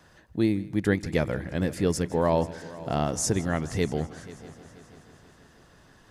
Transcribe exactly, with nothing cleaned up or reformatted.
we we drink together, and it feels like we're all uh, sitting around a table.